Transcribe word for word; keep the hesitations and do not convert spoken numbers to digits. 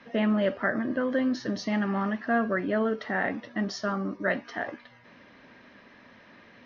Family apartment buildings in Santa Monica were yellow tagged and some red tagged.